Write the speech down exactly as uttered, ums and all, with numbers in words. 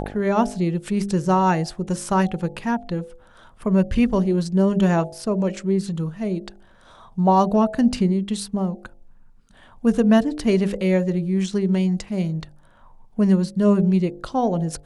curiosity to feast his eyes with the sight of a captive from a people he was known to have so much reason to hate, Magua continued to smoke. With the meditative air that he usually maintained when there was no immediate call on his